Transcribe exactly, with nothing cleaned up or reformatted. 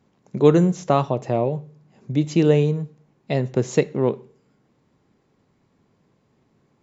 Golden Star Hotel, Beatty Lane and Pesek Road